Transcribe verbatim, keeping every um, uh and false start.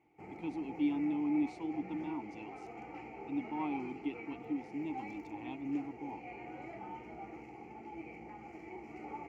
because it would be unknowingly sold with the mounds else, and the buyer would get what he was never meant to have and never bought.